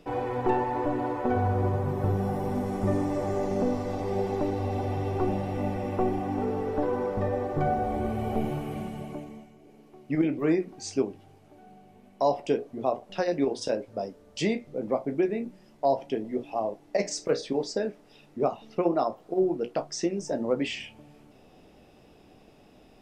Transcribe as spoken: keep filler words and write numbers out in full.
You will breathe slowly. After you have tired yourself by deep and rapid breathing, after you have expressed yourself, you have thrown out all the toxins and rubbish